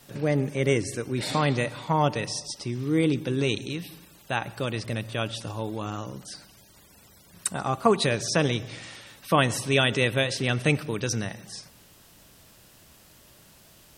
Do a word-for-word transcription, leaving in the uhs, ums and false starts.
when it is that we find it hardest to really believe that God is going to judge the whole world. Our culture certainly finds the idea virtually unthinkable, doesn't it?